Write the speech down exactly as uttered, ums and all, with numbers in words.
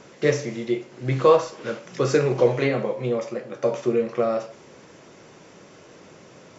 yes, we did it because the person who complain about me was like the top student in class.